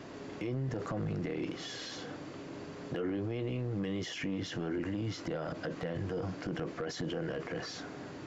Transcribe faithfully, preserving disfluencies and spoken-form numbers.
In the coming days, the remaining ministries will release their addenda to the President Address.